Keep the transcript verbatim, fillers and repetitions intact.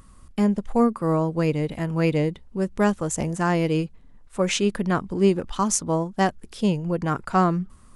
And the poor girl waited and waited with breathless anxiety, for she could not believe it possible that the king would not come.